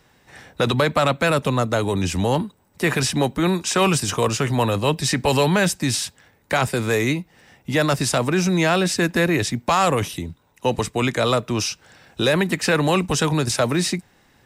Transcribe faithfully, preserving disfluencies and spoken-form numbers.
να τον πάει παραπέρα τον ανταγωνισμό και χρησιμοποιούν σε όλες τις χώρες, όχι μόνο εδώ, τις υποδομές της κάθε ΔΕΗ για να θησαυρίζουν οι άλλες εταιρείες. Οι πάροχοι, όπως πολύ καλά τους λέμε και ξέρουμε όλοι πως έχουν θησαυρίσει